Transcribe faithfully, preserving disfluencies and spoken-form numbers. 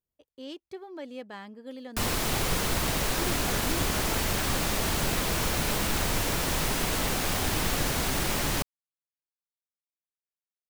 ഏറ്റവും വലിയ ബാങ്കുകളിലൊന്നായ